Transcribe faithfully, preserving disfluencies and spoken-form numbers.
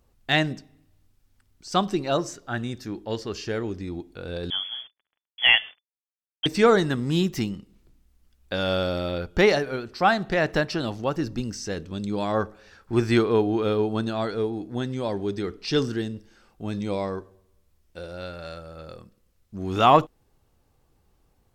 And something else I need to also share with you. Uh, if you're in a meeting, uh, pay uh, try and pay attention of what is being said when you are with your uh, uh, when you are uh, when you are with your children, when you are uh, without